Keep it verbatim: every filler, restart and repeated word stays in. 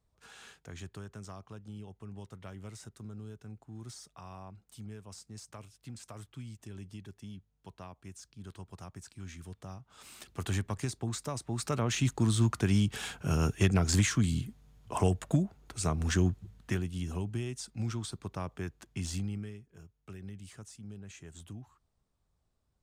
Takže to je ten základní Open Water Diver, se to jmenuje ten kurz, a tím je vlastně start, tím startují ty lidi do té potápěcký, do toho potápěckého života, protože pak je spousta, spousta dalších kurzů, který eh, jednak zvyšují hloubku, to znamená, můžou ty lidi jít hloubějc, můžou se potápět i s jinými eh, plyny dýchacími, než je vzduch.